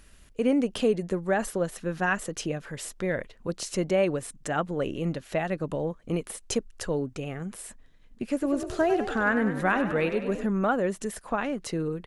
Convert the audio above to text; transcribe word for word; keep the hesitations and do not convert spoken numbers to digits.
It indicated the restless vivacity of her spirit, which today was doubly indefatigable in its tiptoe dance, because it was played upon and vibrated with her mother's disquietude.